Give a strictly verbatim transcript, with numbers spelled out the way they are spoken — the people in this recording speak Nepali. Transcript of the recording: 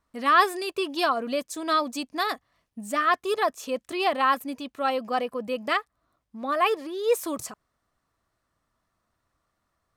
राजनीतिज्ञहरूले चुनाउ जित्न जाति र क्षेत्रीय राजनीति प्रयोग गरेको देख्दा मलाई रिस उठ्छ।